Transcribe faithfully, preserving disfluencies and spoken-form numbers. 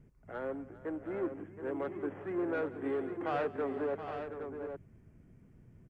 And indeed, they must be seen as being part of their